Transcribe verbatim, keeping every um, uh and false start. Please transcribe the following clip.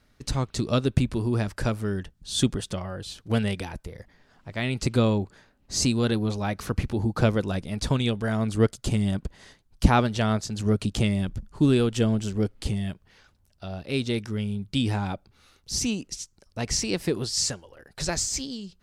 talk to other people who have covered superstars when they got there. Like, I need to go see what it was like for people who covered, like, Antonio Brown's rookie camp, Calvin Johnson's rookie camp, Julio Jones' rookie camp, uh, A J Green, D-Hop. See, like, see if it was similar. Because I see